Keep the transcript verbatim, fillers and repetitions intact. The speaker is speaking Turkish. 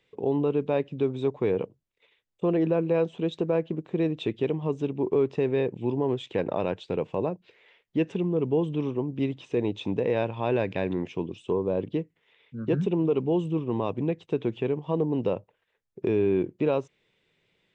Onları belki dövize koyarım. Sonra ilerleyen süreçte belki bir kredi çekerim. Hazır bu ÖTV vurmamışken araçlara falan. Yatırımları bozdururum bir iki sene içinde eğer hala gelmemiş olursa o vergi. Hı hı. Yatırımları bozdururum abi, nakite dökerim. Hanımın da e, biraz